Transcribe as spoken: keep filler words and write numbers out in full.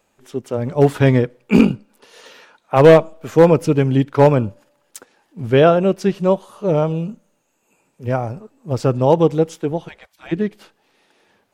sozusagen aufhänge. Aber bevor wir zu dem Lied kommen, wer erinnert sich noch, ähm, ja, was hat Norbert letzte Woche gepredigt?